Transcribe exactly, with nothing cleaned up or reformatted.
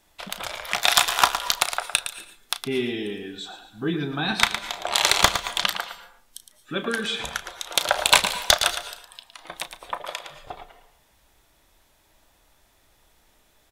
is breathing mask, flippers,